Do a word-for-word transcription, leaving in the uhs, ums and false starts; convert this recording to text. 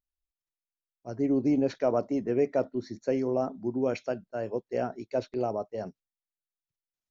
Badirudi neska bati debekatu zitzaiola burua estalita egotea ikasgela batean.